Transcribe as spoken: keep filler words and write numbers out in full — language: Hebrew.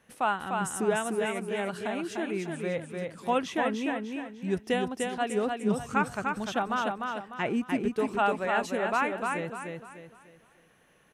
המסוים הזה יגיע לחיים שלי, וככל שאני יותר מצליחה להיות נוכחת, כמו שאמרת, הייתי בתוך ההוויה של הבית הזה.